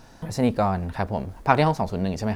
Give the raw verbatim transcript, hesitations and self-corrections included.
รัชนีกรครับผมภาคที่ห้องสองศูนย์หนึ่งใช่ไหม